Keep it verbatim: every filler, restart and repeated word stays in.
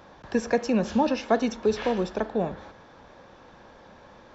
ты скотина сможешь вводить в поисковую строку